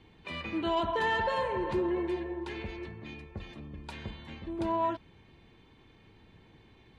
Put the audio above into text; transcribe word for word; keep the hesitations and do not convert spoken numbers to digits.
Do tebe idu. Moi